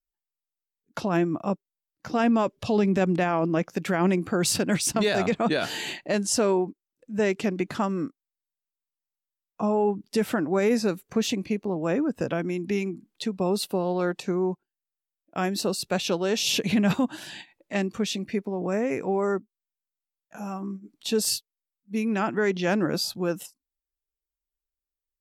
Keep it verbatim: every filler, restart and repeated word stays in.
climb up, climb up, pulling them down like the drowning person or something. Yeah, you know? Yeah. And so they can become, oh, different ways of pushing people away with it. I mean, being too boastful or too, I'm so special-ish, you know, and pushing people away, or um, just being not very generous with